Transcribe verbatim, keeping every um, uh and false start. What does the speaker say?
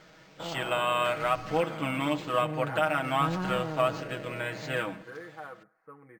și la raportul nostru, raportarea noastră față de Dumnezeu.